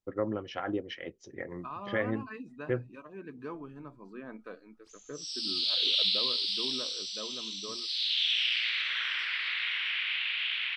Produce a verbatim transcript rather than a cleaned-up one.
الرمله مش عاليه مش عادي يعني، اه انا فاهم. عايز ده يا راجل. الجو هنا فظيع. انت انت سافرت ال- الدو- الدولة الدولة من دول